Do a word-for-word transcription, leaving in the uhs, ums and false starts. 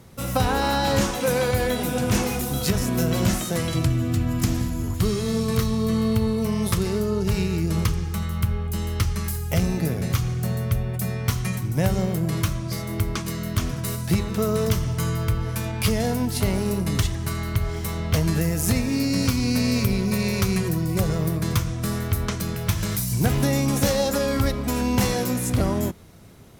Fire burning just the same. Wounds will heal. Anger mellows. People can change, and their zeal yellow. Nothing's ever written in stone.